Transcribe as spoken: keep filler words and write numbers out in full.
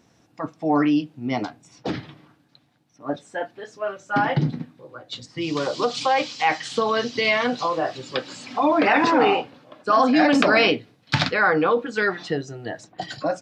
for forty minutes. So let's set this one aside. We'll let you see what it looks like. Excellent, Dan. Oh, that just looks... Oh, yeah. Actually, it's all That's human excellent. grade. There are no preservatives in this. That's